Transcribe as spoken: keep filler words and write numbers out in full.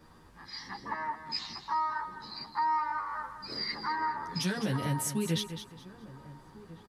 German and Swedish.